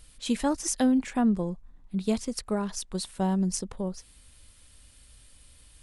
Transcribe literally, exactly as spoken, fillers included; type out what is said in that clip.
She felt its own tremble, and yet its grasp was firm and supportive.